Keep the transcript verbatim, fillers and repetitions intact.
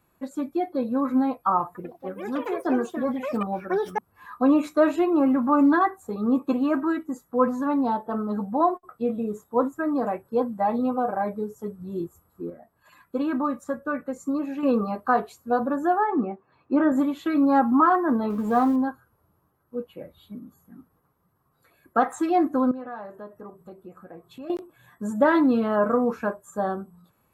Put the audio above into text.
университета Южной Африки. Звучит оно следующим образом. Уничтожение любой нации не требует использования атомных бомб или использования ракет дальнего радиуса действия. Требуется только снижение качества образования и разрешение обмана на экзаменах учащимися. Пациенты умирают от рук таких врачей, здания рушатся